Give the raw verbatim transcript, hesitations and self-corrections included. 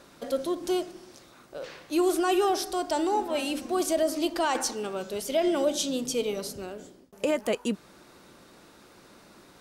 То тут ты и узнаешь что-то новое, и в позе развлекательного. То есть реально очень интересно. Это и